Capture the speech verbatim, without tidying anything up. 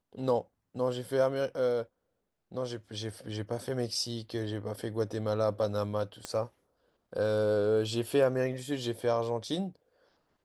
Non, non, j'ai fait Amé- euh, non, j'ai j'ai j'ai pas fait Mexique, j'ai pas fait Guatemala, Panama, tout ça. Euh, j'ai fait Amérique du Sud, j'ai fait Argentine.